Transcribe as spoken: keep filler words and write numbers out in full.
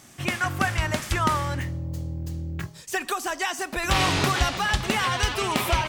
Que no fue mi elección. Ser cosa ya se pegó con la patria de tu familia.